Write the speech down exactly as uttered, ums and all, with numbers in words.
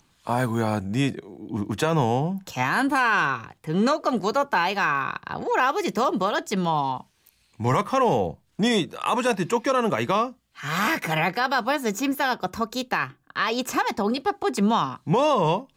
아이고야, 니 웃잖아. 괜찮다. 등록금 굳었다 아이가. 우리 아버지 돈 벌었지 뭐. 뭐라 카노? 니 아버지한테 쫓겨나는 거 아이가? 아, 그럴까봐 벌써 짐 싸갖고 토끼 있다. 아, 이참에 독립해보지 뭐. 뭐?